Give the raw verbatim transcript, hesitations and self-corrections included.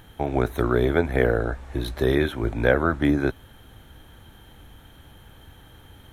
With the raven hair, his days would never be the